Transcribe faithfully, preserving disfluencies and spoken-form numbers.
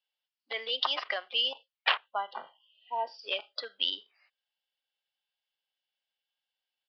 The link is complete but has yet to be